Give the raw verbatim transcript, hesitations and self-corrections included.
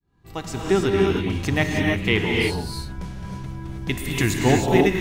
Flexibility when connecting with cables. It features gold-plated